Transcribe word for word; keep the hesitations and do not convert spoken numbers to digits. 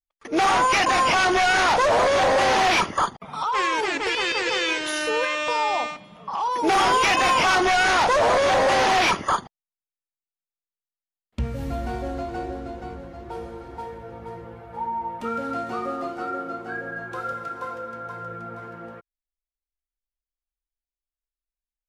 Now get the camera! Oh, triple! Oh, now get the camera!